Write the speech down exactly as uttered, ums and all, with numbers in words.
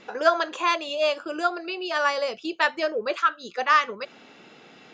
เรื่องมันแค่นี้เองคือเรื่องมันไม่มีอะไรเลยพี่แป๊บเดียวหนูไม่ทำอีกก็ได้หนูไม่